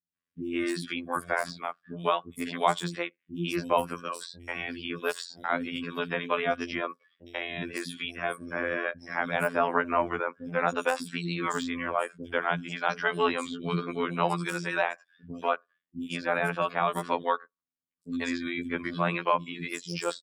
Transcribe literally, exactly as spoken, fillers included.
Is V-Ward fast enough? Well, if you watch his tape, he is both of those, and he lifts. Uh, he can lift anybody out of the gym, and his feet have uh, have N F L written over them. They're not the best feet that you've ever seen in your life. They're not. He's not Trent Williams. No one's gonna say that, but he's got N F L caliber footwork, and he's, he's gonna be playing in both. It's just